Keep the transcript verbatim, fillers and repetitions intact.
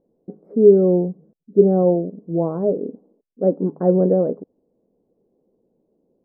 to, you know, why? Like, I wonder, like,